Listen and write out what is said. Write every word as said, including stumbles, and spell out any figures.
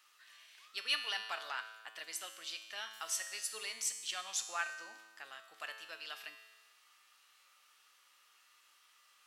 I avui en volem parlar, a través del projecte Els secrets dolents jo no els guardo, que la cooperativa Vilafranquina